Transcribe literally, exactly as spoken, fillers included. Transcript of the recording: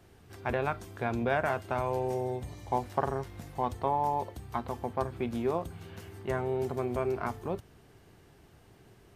adalah gambar atau cover foto atau cover video yang teman-teman upload